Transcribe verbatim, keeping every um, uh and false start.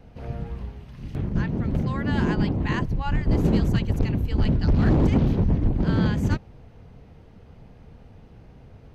I'm from Florida. I like bath water. This feels like it's going to feel like the Arctic. Uh, some